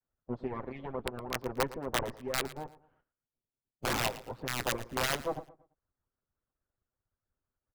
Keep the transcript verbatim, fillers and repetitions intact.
un cigarrillo, me tomaba una cerveza y me parecía algo, wow, o sea, me parecía algo